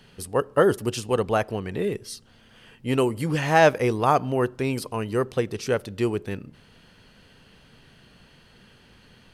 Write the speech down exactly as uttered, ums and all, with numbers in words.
earth, which is what a black woman is. You know, you have a lot more things on your plate that you have to deal with than